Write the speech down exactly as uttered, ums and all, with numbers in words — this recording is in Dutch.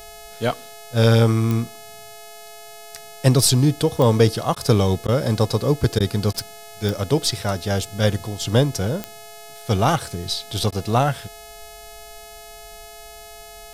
Ja. Um, en dat ze nu toch wel een beetje achterlopen. En dat dat ook betekent dat de adoptiegraad juist bij de consumenten verlaagd is. Dus dat het lager